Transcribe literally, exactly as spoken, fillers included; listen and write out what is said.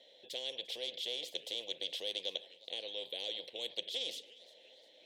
Time to trade Chase, the team would be trading him at a low value point, but geez,